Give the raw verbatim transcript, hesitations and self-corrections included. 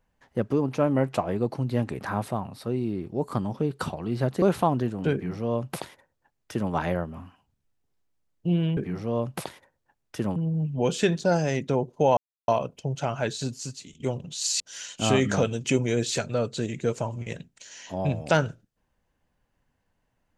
也不用专门找一个空间给它放，所以我可能会考虑一下，这会放这种，比如说这种玩意儿吗？嗯，比如说这种，嗯，我现在的话，啊，通常还是自己用，所以可能就没有想到这一个方面。嗯，但